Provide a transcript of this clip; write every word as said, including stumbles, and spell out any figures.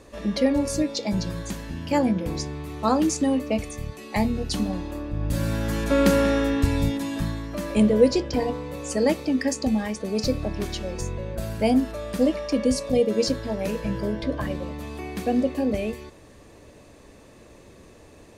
internal search engines, calendars, falling snow effects, and much more. In the Widget tab, select and customize the widget of your choice. Then, click to display the widget palette and go to iWeb. From the palette,